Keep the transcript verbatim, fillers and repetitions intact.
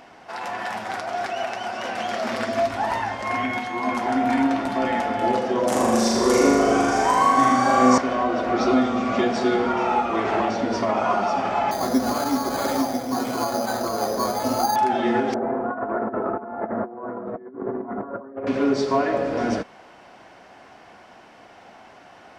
I've been fighting professional mixed martial arts for about three years. For this fight.